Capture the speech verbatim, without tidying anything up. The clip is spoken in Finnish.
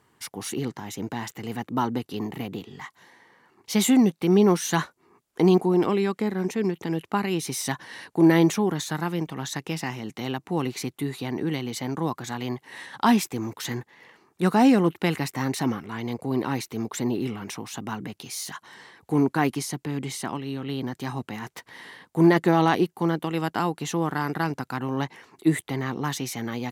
Joskus iltaisin päästelivät Balbekin redillä. Se synnytti minussa, niin kuin oli jo kerran synnyttänyt Pariisissa, kun näin suuressa ravintolassa kesähelteellä puoliksi tyhjän ylellisen ruokasalin, aistimuksen, joka ei ollut pelkästään samanlainen kuin aistimukseni illansuussa Balbekissa, kun kaikissa pöydissä oli jo liinat ja hopeat, kun näköala-ikkunat olivat auki suoraan rantakadulle yhtenä lasisena ja